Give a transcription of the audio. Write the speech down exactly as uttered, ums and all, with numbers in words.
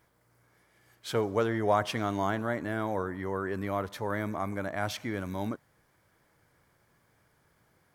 So whether you're watching online right now or you're in the auditorium, I'm going to ask you in a moment